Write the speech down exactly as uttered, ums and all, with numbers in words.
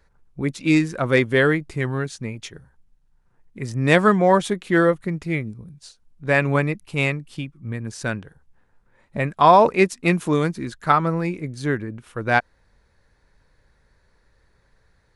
which is of a very timorous nature, is never more secure of continuance than when it can keep men asunder, and all its influence is commonly exerted for that